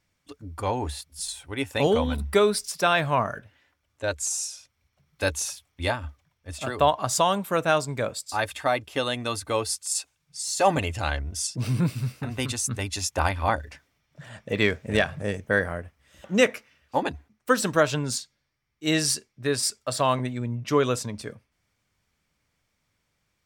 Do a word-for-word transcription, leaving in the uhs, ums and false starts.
Ghosts. What do you think, Old Omen? Ghosts Die Hard. That's, that's, yeah, it's true. A, th- a song for a thousand ghosts. I've tried killing those ghosts so many times, and they just, they just die hard. They do. Yeah, they, very hard. Nick. Omen. First impressions, is this a song that you enjoy listening to?